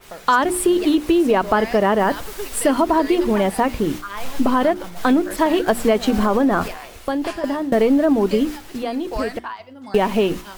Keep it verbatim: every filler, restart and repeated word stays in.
R C E P व्यापार करारात सहभागी होण्यासाठी भारत अनुत्साही असल्याची भावना पंतप्रधान नरेंद्र मोदी यांनी फेटाळली आहे।